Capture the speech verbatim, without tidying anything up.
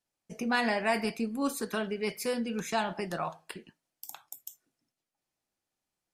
Settimana radio tivù sotto la direzione di Luciano Pedrocchi.